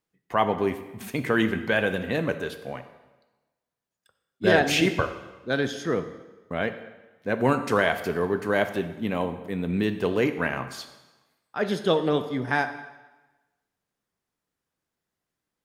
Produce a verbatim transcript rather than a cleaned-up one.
probably think are even better than him at this point. That yeah, cheaper. That is true. Right? That weren't drafted or were drafted, you know, in the mid to late rounds. I just don't know if you have...